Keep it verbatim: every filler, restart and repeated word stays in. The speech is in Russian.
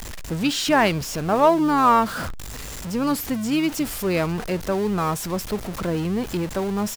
Вещаемся на волнах девяносто девять эф эм. Это у нас восток Украины, и это у нас